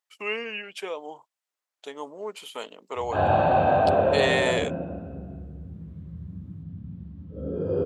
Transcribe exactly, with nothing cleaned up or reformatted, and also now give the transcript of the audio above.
Sueño, chamo. Tengo mucho sueño, pero bueno. Eh,